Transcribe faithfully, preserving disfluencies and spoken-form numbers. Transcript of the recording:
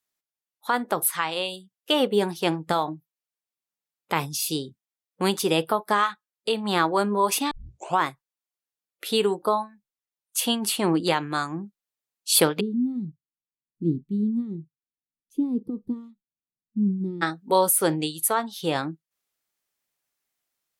反独裁的革命行动。但是每一个国家的命运无啥款，譬如讲，亲像也门、叙利亚、利比亚这个国家，若无顺利转型，